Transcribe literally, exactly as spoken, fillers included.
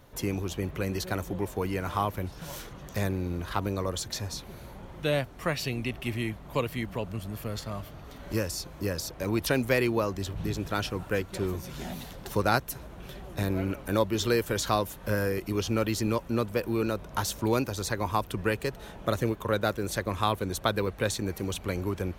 team who's been playing this kind of football for a year and a half and and having a lot of success. Their pressing did give you quite a few problems in the first half. Yes, yes. And we trained very well this this international break to for that. And and obviously first half uh, it was not easy. Not not we were not as fluent as the second half to break it. But I think we corrected that in the second half. And despite they were pressing, the team was playing good. And